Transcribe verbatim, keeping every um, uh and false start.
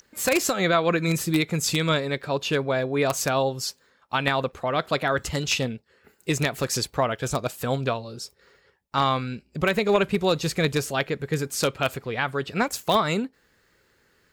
say something about what it means to be a consumer in a culture where we ourselves are now the product. Like, our attention is Netflix's product. It's not the film dollars. Um, but I think a lot of people are just going to dislike it because it's so perfectly average, and that's fine.